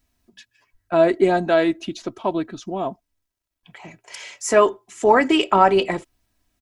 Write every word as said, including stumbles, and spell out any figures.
uh, and I teach the public as well. Okay. So for the audience,